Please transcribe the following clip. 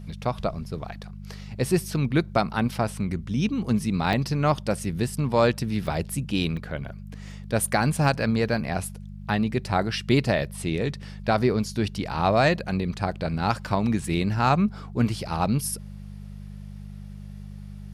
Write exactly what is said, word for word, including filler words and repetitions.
eine Tochter und so weiter. Es ist zum Glück beim Anfassen geblieben und sie meinte noch, dass sie wissen wollte, wie weit sie gehen könne. Das Ganze hat er mir dann erst einige Tage später erzählt, da wir uns durch die Arbeit an dem Tag danach kaum gesehen haben und ich abends